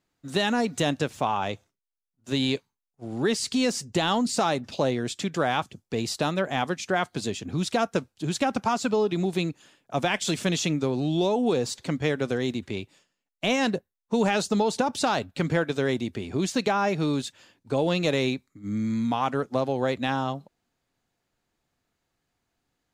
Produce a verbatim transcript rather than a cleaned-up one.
then identify the riskiest downside players to draft based on their average draft position. Who's got the who's got the possibility of moving of actually finishing the lowest compared to their A D P, and who has the most upside compared to their A D P? Who's the guy who's going at a moderate level right now?